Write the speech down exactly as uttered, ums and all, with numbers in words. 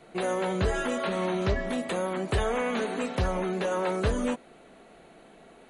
Down, let me down, let me down, down, let me down, down, let me.